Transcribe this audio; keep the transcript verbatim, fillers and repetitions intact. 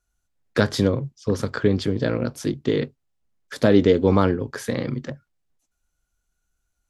ガチの創作フレンチみたいなのがついて、ふたりでごまんろくせんえんみたいな。